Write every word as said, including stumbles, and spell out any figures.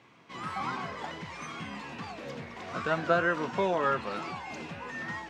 I've done better before, but